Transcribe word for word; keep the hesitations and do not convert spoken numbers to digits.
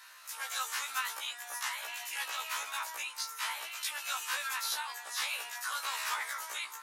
Turn up with my niggas, turn up with my bitch, turn up with my show, yeah, cause I'm right here with me.